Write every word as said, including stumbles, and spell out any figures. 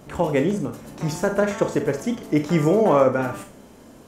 micro-organismes qui s'attachent sur ces plastiques et qui vont euh, bah,